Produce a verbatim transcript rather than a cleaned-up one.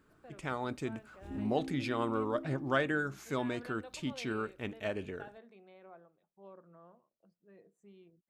a talented, multi-genre writer, filmmaker, teacher, and editor.